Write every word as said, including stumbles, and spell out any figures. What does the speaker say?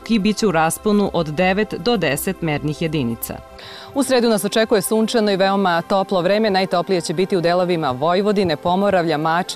i bit će u rasponu od devet do deset mernih jedinica. U sredu nas očekuje sunčano i veoma toplo vreme. Najtoplije će biti u delovima Vojvodine, Pomoravlja, Mačve,